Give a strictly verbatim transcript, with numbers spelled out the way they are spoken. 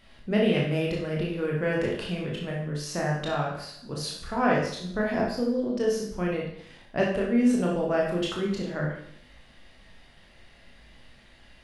Many a maiden lady who had read that Cambridge men were sad dogs was surprised, and perhaps a little disappointed, at the reasonable life which greeted her.